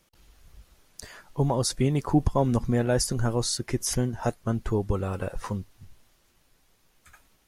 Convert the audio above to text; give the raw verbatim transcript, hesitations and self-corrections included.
Um aus wenig Hubraum noch mehr Leistung herauszukitzeln, hat man Turbolader erfunden.